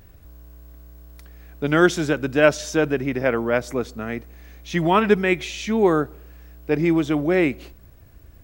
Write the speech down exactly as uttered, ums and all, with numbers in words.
The nurses at the desk said that he'd had a restless night. She wanted to make sure that he was awake.